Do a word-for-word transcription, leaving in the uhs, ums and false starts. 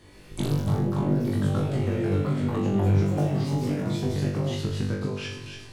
C'est d'accord.